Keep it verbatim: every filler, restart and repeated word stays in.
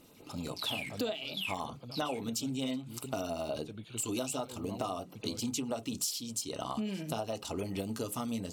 朋友看。对，好，那我们今天呃主要是要讨论到已经进入到第七节了啊，嗯，大家在讨论人格方面的